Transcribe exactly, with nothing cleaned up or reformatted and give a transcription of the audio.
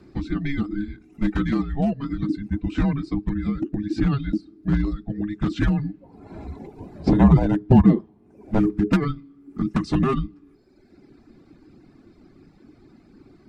y amigas de, de Caridad de Gómez, de las instituciones, autoridades policiales, medios de comunicación, señora directora del hospital, el personal